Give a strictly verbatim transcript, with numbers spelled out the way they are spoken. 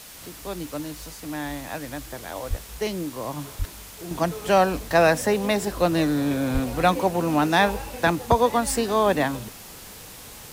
Y con eso se me adelanta la hora. Tengo un control cada seis meses con el broncopulmonar, tampoco consigo hora.